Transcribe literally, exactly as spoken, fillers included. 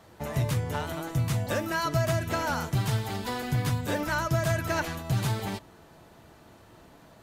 እና በረርካ እና በረርካ